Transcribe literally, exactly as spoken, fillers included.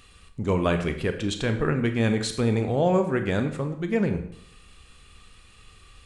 Golightly kept his temper and began explaining all over again from the beginning.